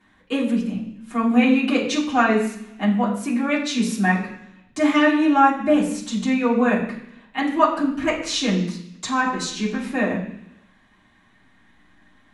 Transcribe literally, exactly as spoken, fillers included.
Everything from where you get your clothes and what cigarettes you smoke to how you like best to do your work and what complexioned typist you prefer.